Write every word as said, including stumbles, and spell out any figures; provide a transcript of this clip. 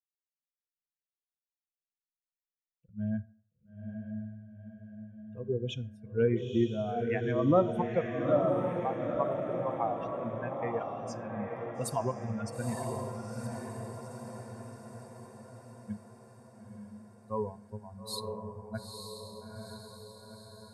تمام. طب يا باشا في الرايق دي ده يعني والله بفكر كده بعد ما اتخرج كده اروح اشتغل هناك هي او اسبانيا، بسمع برضه ان اسبانيا حلوه. طبعا طبعا بس هناك